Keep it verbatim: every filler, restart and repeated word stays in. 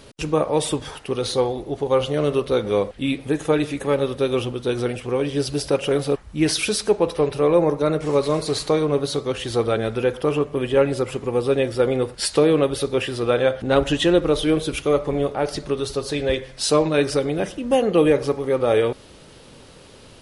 Liczba osób, które są upoważnione do tego i wykwalifikowane do tego, żeby ten egzamin przeprowadzić, jest wystarczająca. Jest wszystko pod kontrolą, organy prowadzące stoją na wysokości zadania, dyrektorzy odpowiedzialni za przeprowadzenie egzaminów stoją na wysokości zadania, nauczyciele pracujący w szkołach pomimo akcji protestacyjnej są na egzaminach i będą, jak zapowiadają.